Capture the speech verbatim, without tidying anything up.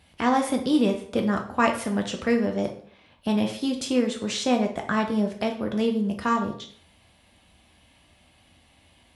Alice and Edith did not quite so much approve of it, and a few tears were shed at the idea of Edward leaving the cottage.